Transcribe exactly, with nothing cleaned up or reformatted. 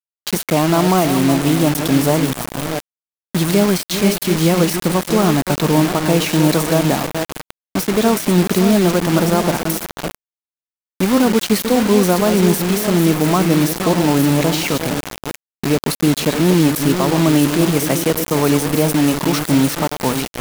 Космическая аномалия над Виенским заливом являлась частью дьявольского плана, который он пока еще не разгадал, но собирался непременно в этом разобраться. Его рабочий стол был завален исписанными бумагами с формулами и расчетами. Две пустые чернильницы и поломанные перья соседствовали с грязными кружками из-под кофе.